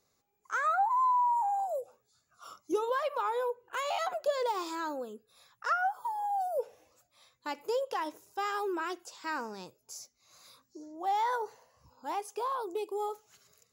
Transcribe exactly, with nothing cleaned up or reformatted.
Ow! You're right, Mario. I am good at howling. Ow! I think I found my talent. Well, let's go, Big Wolf.